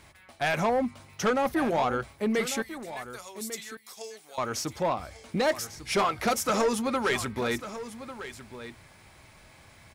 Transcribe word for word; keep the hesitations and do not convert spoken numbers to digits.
At home, turn off your water and make sure your water and make sure cold water supply. Next, Sean cuts the hose with a razor blade.